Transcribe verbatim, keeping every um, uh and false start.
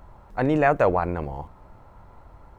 อันนี้แล้วแต่วันนะหมอ